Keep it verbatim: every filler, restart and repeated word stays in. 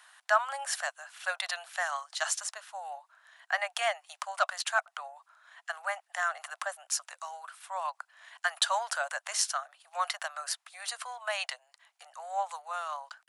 Dumling's feather floated and fell just as before, and again he pulled up his trapdoor and went down into the presence of the old frog, and told her that this time he wanted the most beautiful maiden in all the world.